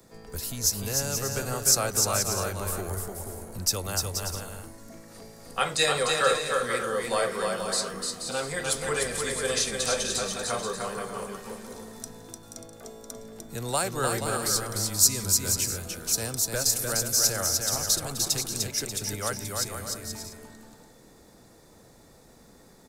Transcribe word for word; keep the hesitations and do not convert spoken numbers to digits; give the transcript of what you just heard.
but he's, but he's never, never been outside, been outside the library, library before, before, until now. Until now. I'm Daniel Hurt, creator of Library Muslims, and I'm here just putting a few finishing touches on the cover of my new book. In Library Books, a museum adventure, Sam's best friend Sarah talks him into taking a trip to the art museum.